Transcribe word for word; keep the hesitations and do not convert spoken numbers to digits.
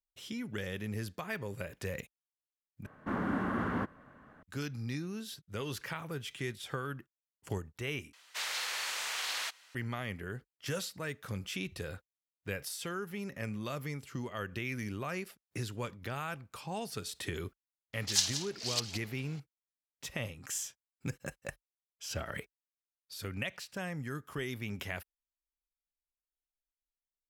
he read in his Bible that day. Good news those college kids heard for days. Reminder, just like Conchita, that serving and loving through our daily life is what God calls us to, and to do it while giving thanks. Sorry. So next time you're craving caffeine,